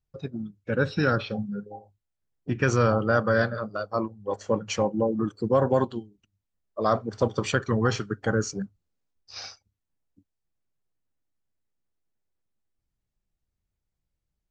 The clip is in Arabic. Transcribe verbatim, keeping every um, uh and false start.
الكراسي عشان في كذا لعبة يعني هنلعبها لهم للأطفال إن شاء الله وللكبار برضو. ألعاب مرتبطة بشكل مباشر بالكراسي يعني.